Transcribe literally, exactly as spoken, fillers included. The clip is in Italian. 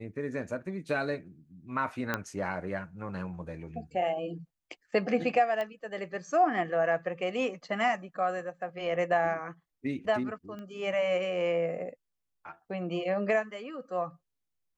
L'intelligenza artificiale, ma finanziaria, non è un modello libero. Ok, semplificava la vita delle persone allora, perché lì ce n'è di cose da sapere, da, sì, da sì, approfondire, sì. Quindi è un grande aiuto.